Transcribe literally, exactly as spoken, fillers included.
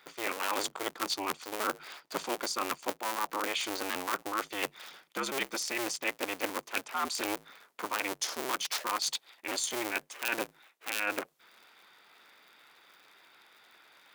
you know, allows Gutekunst and LaFleur to focus on the football operations, and then Mark Murphy doesn't make the same mistake that he did with Ted Thompson, providing too much trust and assuming that Ted had